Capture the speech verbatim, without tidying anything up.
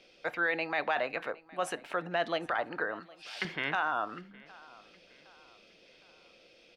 with ruining my wedding if it wasn't for the meddling bride and groom. Mm-hmm. Um,